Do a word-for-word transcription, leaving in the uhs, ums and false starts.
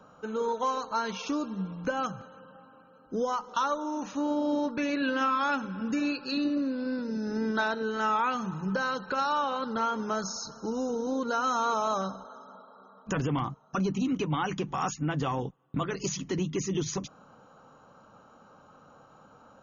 أشده وأوفوا بالعهد إن العهد كان مسؤولا। तर्जमा, और यतीम के माल के पास न जाओ मगर इसी तरीके से जो सब